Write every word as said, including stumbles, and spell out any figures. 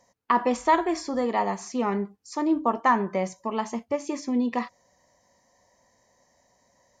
A pesar de su degradación, son importantes por las especies únicas